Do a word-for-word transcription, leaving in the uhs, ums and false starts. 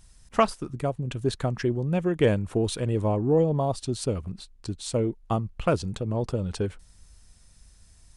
Trust that the government of this country will never again force any of our royal master's servants to so unpleasant an alternative.